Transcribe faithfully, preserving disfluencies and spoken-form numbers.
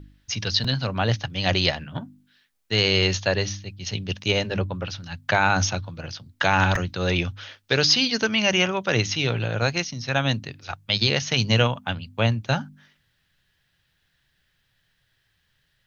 situaciones normales también haría, ¿no? De estar este, quizá invirtiéndolo, comprarse una casa, comprarse un carro y todo ello. Pero sí, yo también haría algo parecido. La verdad que sinceramente, o sea, me llega ese dinero a mi cuenta